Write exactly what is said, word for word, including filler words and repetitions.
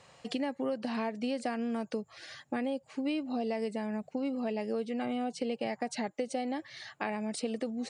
কিনা পুরো ধার দিয়ে জানো না তো, মানে খুবই ভয় লাগে, জানো না খুবই ভয় লাগে। ওই জন্য আমি আমার ছেলেকে একা ছাড়তে চাই না। আর আমার ছেলে তো বুঝতে